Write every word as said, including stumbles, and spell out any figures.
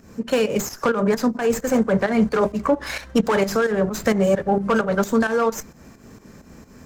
que es, Colombia es un país que se encuentra en el trópico y por eso debemos tener un, por lo menos una dosis